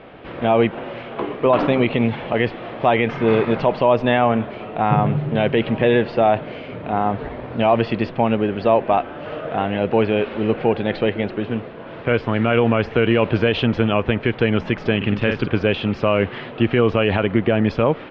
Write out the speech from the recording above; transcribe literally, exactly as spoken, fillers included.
you know, we, we like to think we can, I guess, play against the, the top sides now and um, you know, be competitive. So um, you know, obviously disappointed with the result, but um, you know, the boys are, we look forward to next week against Brisbane. Personally made almost thirty odd possessions and I think fifteen or sixteen contested possessions, so do you feel as though you had a good game yourself?